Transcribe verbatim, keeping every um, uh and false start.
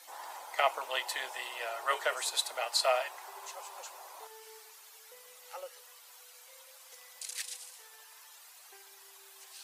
comparably to the uh, row cover system outside.